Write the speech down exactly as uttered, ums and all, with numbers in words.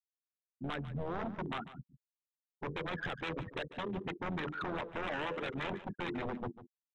mas no automático. Você vai saber que aquele que começou a boa obra não se período